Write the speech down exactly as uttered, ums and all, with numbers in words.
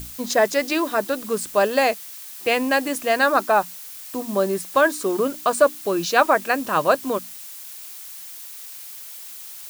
मनशाचे जीव हातूंत घुस्पल्ले तेन्ना दिसलें ना म्हाका तूं मनीसपण सोडून असो पयशांफाटल्यान धांवत म्हूण.